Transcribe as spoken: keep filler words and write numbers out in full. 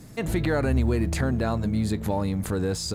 Can't figure out any way to turn down the music volume for this.